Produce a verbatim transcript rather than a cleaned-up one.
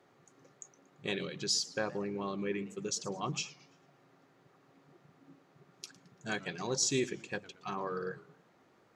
Anyway, just babbling while I'm waiting for this to launch. Okay, now let's see if it kept our